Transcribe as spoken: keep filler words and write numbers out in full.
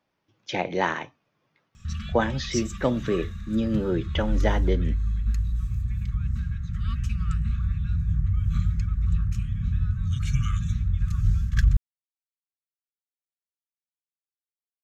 chạy lại, quán xuyến công việc như người trong gia đình.